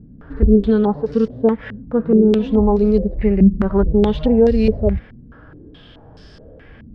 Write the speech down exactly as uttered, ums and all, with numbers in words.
na nossa produção, continuamos numa linha de dependência em relação ao exterior e isso